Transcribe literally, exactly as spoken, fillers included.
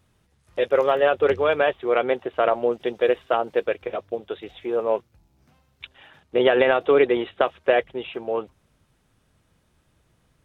e per un allenatore come me sicuramente sarà molto interessante, perché appunto si sfidano degli allenatori, degli staff tecnici molto